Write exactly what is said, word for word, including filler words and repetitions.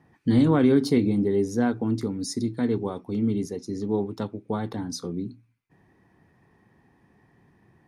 Naye wali okyegenderezzaako nti omusirikale bw'akuyimiriza kizibu obutakukwata nsobi?